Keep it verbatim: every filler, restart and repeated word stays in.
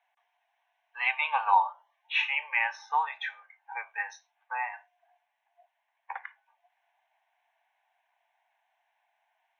Living alone, she made solitude her best friend.